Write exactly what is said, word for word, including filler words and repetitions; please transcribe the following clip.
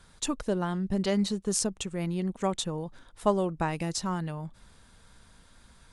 took the lamp and entered the subterranean grotto, followed by Gaetano.